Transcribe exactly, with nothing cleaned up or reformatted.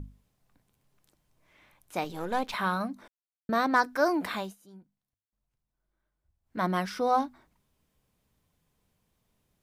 在游乐场，妈妈更开心。妈妈说：“